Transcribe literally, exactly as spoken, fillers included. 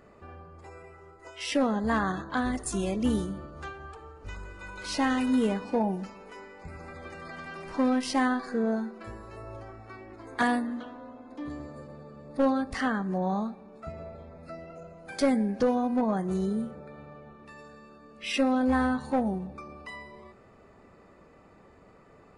硕腊阿竭利，沙叶哄，坡沙呵，安，波塔摩，震多莫尼，说拉哄。